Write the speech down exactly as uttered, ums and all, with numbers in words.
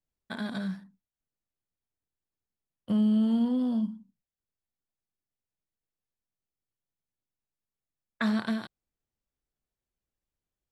อ่าอ่าอืมอ่าอ่า